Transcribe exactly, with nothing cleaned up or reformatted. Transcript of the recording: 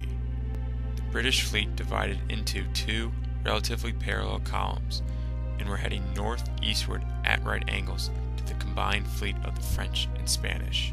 The British fleet divided into two relatively parallel columns and were heading northeastward at right angles to the combined fleet of the French and Spanish.